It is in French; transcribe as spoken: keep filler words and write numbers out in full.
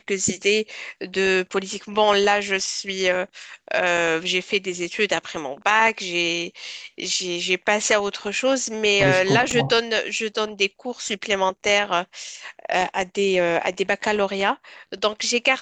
quelques idées de politique. Bon, là, je suis, euh, euh, j'ai fait des études après mon bac, j'ai, j'ai, j'ai passé à autre chose, mais Oui, je euh, là, je comprends. donne, je donne des cours supplémentaires euh, à des, euh, à des baccalauréats. Donc, j'écarte